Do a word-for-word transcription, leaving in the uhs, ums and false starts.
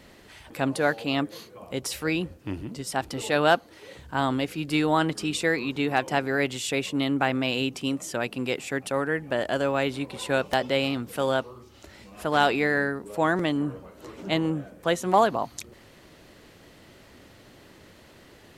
Come to our camp. It's free. Mm-hmm. Just have to show up. Um, if you do want a T-shirt, you do have to have your registration in by May eighteenth so I can get shirts ordered. But otherwise, you could show up that day and fill up, fill out your form and and play some volleyball.